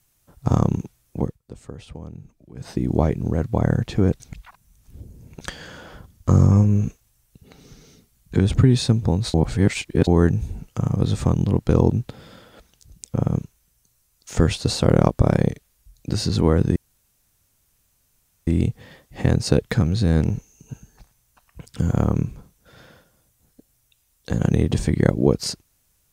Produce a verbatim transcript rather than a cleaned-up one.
Um, where the first one with the white and red wire to it. Um, it was pretty simple and slow. It uh, was a fun little build. Um, first to start out by, this is where the the handset comes in. Um, and I needed to figure out what's